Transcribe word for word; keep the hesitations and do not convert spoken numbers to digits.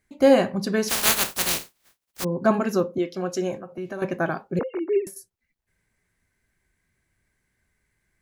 で、モチベーション頑張るぞっていう気持ちになっていただけたら嬉しいです。